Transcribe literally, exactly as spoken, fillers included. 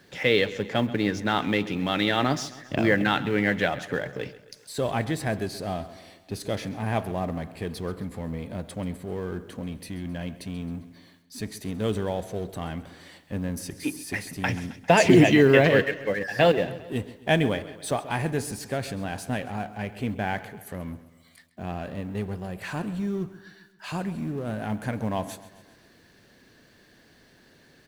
hey, if the company is not making money on us, yeah. we are not doing our jobs correctly. So I just had this uh, discussion. I have a lot of my kids working for me, uh, twenty-four, twenty-two, nineteen, sixteen. Those are all full-time. And then sixteen. I, I thought you had your kids working for you. Hell yeah. Anyway, so I had this discussion last night. I, I came back from, uh, and they were like, how do you, how do you, uh, I'm kind of going off